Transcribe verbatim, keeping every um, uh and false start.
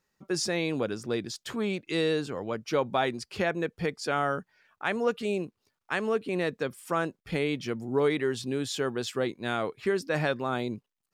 is saying, what his latest tweet is, or what Joe Biden's cabinet picks are. I'm looking, I'm looking at the front page of Reuters news service right now. Here's the headline.